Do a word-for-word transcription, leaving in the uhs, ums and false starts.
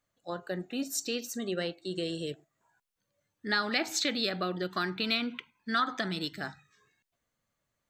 और countries states में divide की गई है। Now let's study about the continent north America.